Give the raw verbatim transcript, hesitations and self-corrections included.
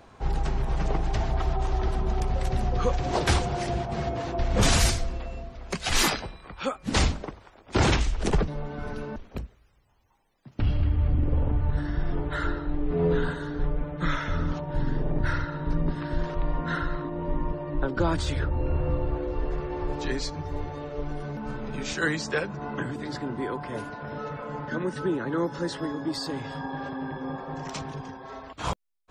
I've got you. Jason, you sure he's dead? Everything's gonna be okay. Come with me. I know a place where you'll be safe.